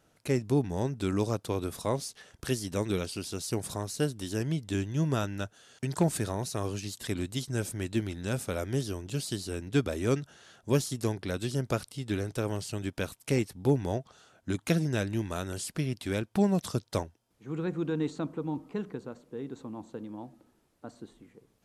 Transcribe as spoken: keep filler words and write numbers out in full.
Kate Beaumont de l'Oratoire de France, président de l'Association française des Amis de Newman. Une conférence enregistrée le dix-neuf mai deux mille neuf à la Maison diocésaine de Bayonne. Voici donc la deuxième partie de l'intervention du père Kate Beaumont, le cardinal Newman, un spirituel pour notre temps. Je voudrais vous donner simplement quelques aspects de son enseignement à ce sujet.